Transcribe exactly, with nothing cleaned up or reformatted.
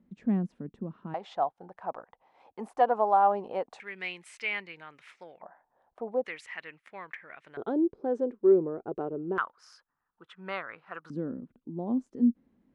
be transferred to a high shelf in the cupboard, instead of allowing it to remain standing on the floor, for Withers had informed her of an unpleasant rumor about a mouse, which Mary had observed lost in